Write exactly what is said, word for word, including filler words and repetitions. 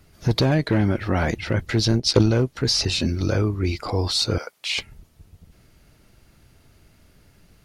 The diagram at right represents a low-precision, low-recall search.